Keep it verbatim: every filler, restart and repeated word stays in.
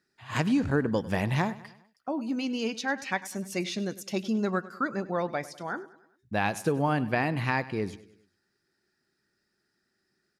Have you heard about VanHack? Oh, you mean the H R tech sensation that's taking the recruitment world by storm? That's the one. VanHack is